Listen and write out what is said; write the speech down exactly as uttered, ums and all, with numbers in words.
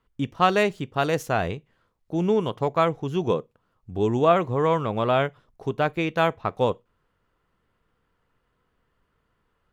ইফালে সিফালে চাই কোনো নথকাৰ সুযোগত বৰুৱাৰ ঘৰৰ নঙলাৰ খুটাকেইটাৰ ফাঁকত